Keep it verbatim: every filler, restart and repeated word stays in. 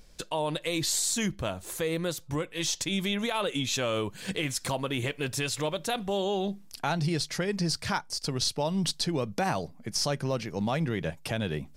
on a super famous British T V reality show. It's comedy hypnotist Robert Temple. And he has trained his cats to respond to a bell. It's psychological mind reader Kennedy.